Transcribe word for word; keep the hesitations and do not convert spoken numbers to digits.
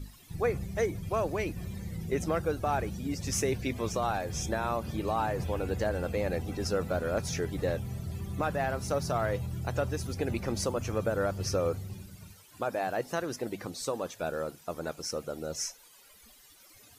Wait, hey, whoa, wait. It's Marco's body. He used to save people's lives. Now he lies one of the dead and abandoned. He deserved better. That's true, he did. My bad, I'm so sorry. I thought this was going to become so much of a better episode. My bad, I thought it was going to become so much better of an episode than this.